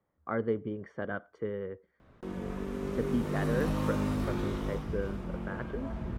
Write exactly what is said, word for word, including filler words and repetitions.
are they being set up to to be better from, from these types of, of matches?